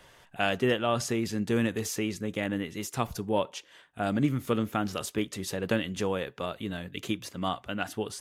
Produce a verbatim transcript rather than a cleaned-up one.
Uh, did it last season, doing it this season again, and it's, it's tough to watch. Um, and even Fulham fans that I speak to say they don't enjoy it, but you know it keeps them up, and that's what's